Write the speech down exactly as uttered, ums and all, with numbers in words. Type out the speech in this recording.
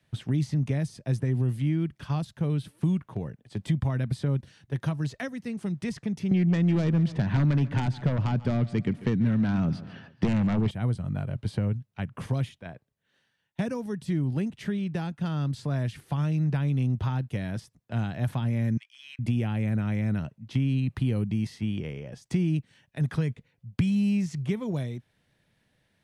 recent guests as they reviewed Costco's food court. It's a two-part episode that covers everything from discontinued menu items to how many Costco hot dogs they could fit in their mouths. Damn, I wish I was on that episode. I'd crush that. Head over to linktree.com slash fine dining podcast, uh, F I N E D I N I N G P O D C A S T, and click Bees Giveaway.